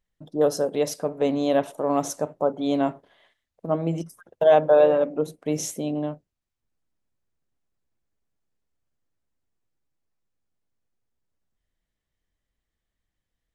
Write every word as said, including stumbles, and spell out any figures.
Io se riesco a venire a fare una scappatina, non mi dispiacerebbe vedere Bruce Springsteen.